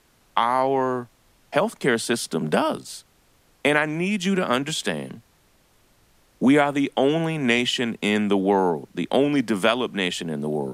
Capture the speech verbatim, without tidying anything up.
our healthcare system does. And I need you to understand, we are the only nation in the world, the only developed nation in the world,